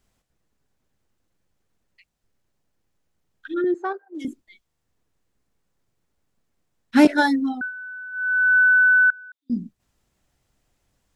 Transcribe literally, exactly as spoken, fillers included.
ああ、そうなんですね。はいはいはい。うん。